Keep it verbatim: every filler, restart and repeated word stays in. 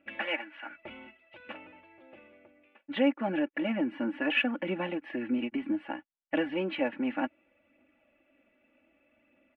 Левинсон. Джей Конрад Левинсон совершил революцию в мире бизнеса, развенчав миф о